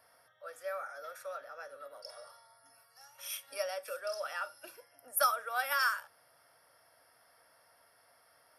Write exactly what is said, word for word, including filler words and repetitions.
我今天晚上都收了两百多个宝宝了，你也来瞅瞅我呀，你早说呀！